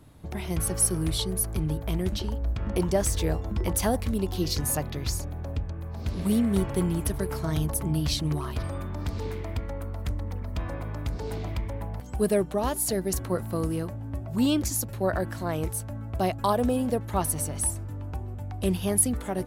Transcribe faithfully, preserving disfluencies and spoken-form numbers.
Comprehensive solutions in the energy, industrial, and telecommunications sectors. We meet the needs of our clients nationwide. With our broad service portfolio, we aim to support our clients by automating their processes, enhancing productivity,